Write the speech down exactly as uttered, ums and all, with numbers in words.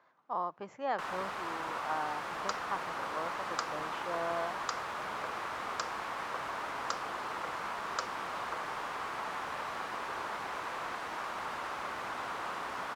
Oh, basically, I'm going to uh, different parts of the world, such as Malaysia.